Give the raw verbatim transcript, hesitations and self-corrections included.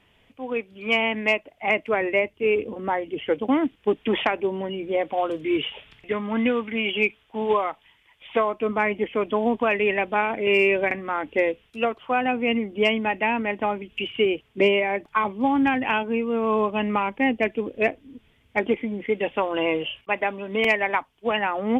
Je pourrais bien mettre une toilette et au mail de chaudron pour tout ça de mon y vient prendre le bus. Donc on est obligé de courir, sortir au mail de chaudron pour aller là-bas et rien ne manquait. L'autre fois, là, vient une vieille madame, elle a envie de pisser. Mais euh, avant d'arriver au rien ne manquait, elle, elle, elle a fini de faire de son linge. Madame le maire, elle a la poêle à honte.